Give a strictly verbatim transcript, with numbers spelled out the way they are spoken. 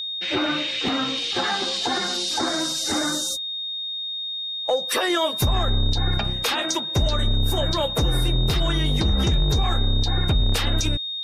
Okay, I'm turned. At the party, float on pussy boy, and you get burnt.